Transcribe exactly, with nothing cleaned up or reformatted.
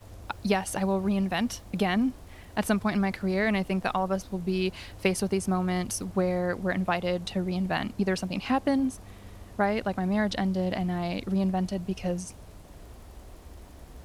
yes, I will reinvent again at some point in my career. And I think that all of us will be faced with these moments where we're invited to reinvent. Either something happens, right? Like my marriage ended and I reinvented because